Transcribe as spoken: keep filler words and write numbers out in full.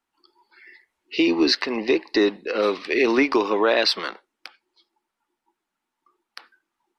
He was convicted of illegal harassment.